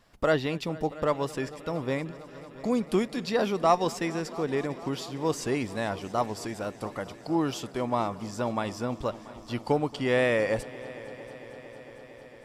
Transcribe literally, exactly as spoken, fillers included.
pra gente e um pouco pra vocês que estão vendo, com o intuito de ajudar vocês a escolherem o curso de vocês, né? Ajudar vocês a trocar de curso, ter uma visão mais ampla de como que é